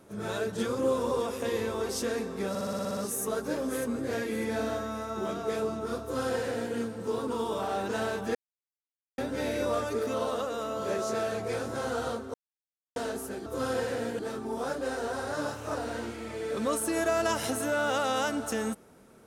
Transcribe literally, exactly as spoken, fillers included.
جروحي وشق الصدر من ايام والقلب طير الضلوع على دمي وكرام لشاقها طير لم ولا حي مصير الاحزان تنسى